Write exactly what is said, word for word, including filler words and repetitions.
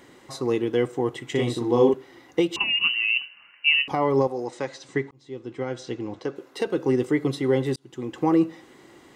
oscillator, therefore to change the load. H power level affects the frequency of the drive signal. Typ typically the frequency ranges between twenty